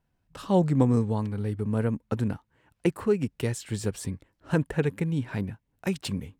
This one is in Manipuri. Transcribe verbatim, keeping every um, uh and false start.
ꯊꯥꯎꯒꯤ ꯃꯃꯜ ꯋꯥꯡꯅ ꯂꯩꯕ ꯃꯔꯝ ꯑꯗꯨꯅ ꯑꯩꯈꯣꯏꯒꯤ ꯀꯦꯁ ꯔꯤꯖꯔꯚꯁꯤꯡ ꯍꯟꯊꯔꯛꯀꯅꯤ ꯍꯥꯏꯅ ꯑꯩ ꯆꯤꯡꯅꯩ꯫